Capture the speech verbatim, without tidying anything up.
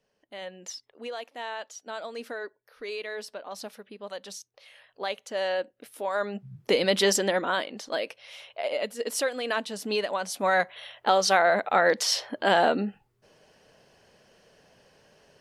And we like that not only for creators, but also for people that just like to form the images in their mind. Like, it's it's certainly not just me that wants more Elzar art. Um,